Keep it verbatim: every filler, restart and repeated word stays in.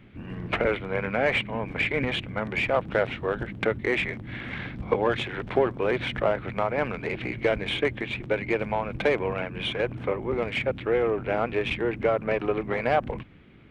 President of the International, machinists and member of shop crafts workers took issue. But Wirtz's reported belief the strike was not imminent. If he's got any secrets, he better get them on the table, Ramsey said. For we're going to shut the railroad down just sure as God made little green apples.